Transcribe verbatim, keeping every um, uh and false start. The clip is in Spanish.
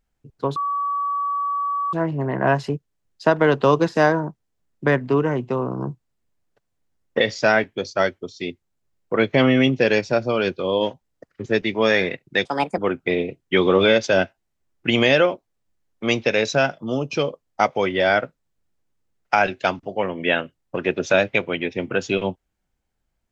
cosas en general así. O sea, pero todo que sea verduras y todo, ¿no? Exacto, exacto, sí. Porque es que a mí me interesa sobre todo ese tipo de, de comercio, porque yo creo que, o sea, primero me interesa mucho apoyar al campo colombiano, porque tú sabes que pues yo siempre he sido